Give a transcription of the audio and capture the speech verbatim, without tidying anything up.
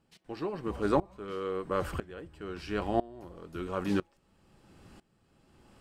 Bonjour, je me présente, euh, bah, Frédéric, euh, gérant euh, de Gravelines.